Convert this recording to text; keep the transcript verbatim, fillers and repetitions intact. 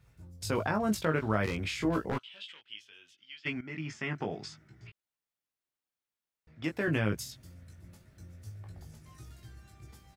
So Alan started writing short orchestral pieces using MIDI samples. Get their notes.